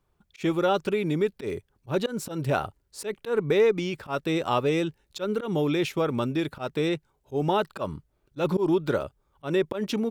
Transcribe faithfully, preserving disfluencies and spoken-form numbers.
શિવરાત્રી નિમિત્તે, ભજન સંધ્યા, સેક્ટર બે બી ખાતે આવેલ, ચંદ્રમૌલેશ્વર મંદિર ખાતે, હોમાત્કમ, લઘુ રૂદ્ર, અને પંચમુખ